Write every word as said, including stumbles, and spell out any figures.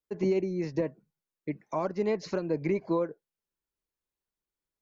Another theory is that it originates from the Greek word